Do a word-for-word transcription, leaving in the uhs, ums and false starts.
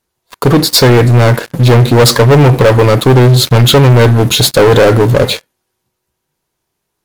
Wkrótce jednak, dzięki łaskawemu prawu natury, zmęczone nerwy przestały reagować.